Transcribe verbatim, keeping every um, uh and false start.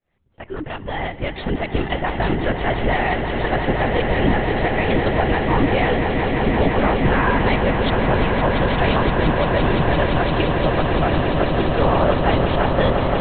Tak naprawdę pierwszym takim etapem w procesie resuscytacji czeka jest dokładna kąpiel. Dwukrotna, najpierw przechodzi oczyszczający, potem w zależności od zapakowania po prostu do rodzaju szaty.